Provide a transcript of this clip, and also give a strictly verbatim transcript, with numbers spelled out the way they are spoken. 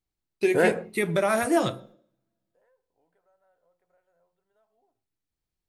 Teria que É? quebrar a janela. Ou quebrar, na, ou quebrar a janela ou dormir na rua.